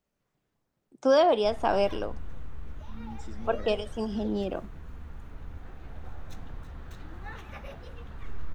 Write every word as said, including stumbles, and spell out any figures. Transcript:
Tú deberías saberlo, Mm, porque chismógrafo. eres ingeniero.